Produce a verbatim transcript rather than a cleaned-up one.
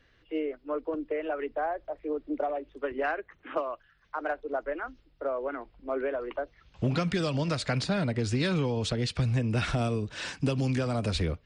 Sí, molt content, la veritat. Ha sigut un treball superllarg, però ha merescut la pena. Però, bueno, molt bé, la veritat. Un campió del món descansa en aquests dies o segueix pendent del, del Mundial de Natació?